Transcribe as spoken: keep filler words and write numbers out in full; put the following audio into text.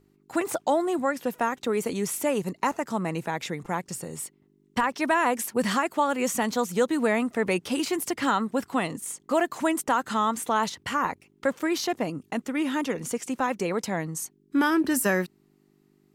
Quince only works with factories that use safe and ethical manufacturing practices. Pack your bags with high-quality essentials you'll be wearing for vacations to come with Quince. Go to quince.com slash pack for free shipping and three sixty-five day returns. Mom deserves